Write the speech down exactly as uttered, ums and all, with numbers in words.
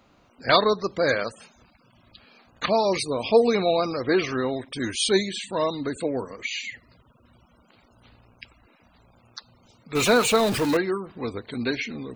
out of the path, cause the Holy One of Israel to cease from before us. Does that sound familiar with the condition of the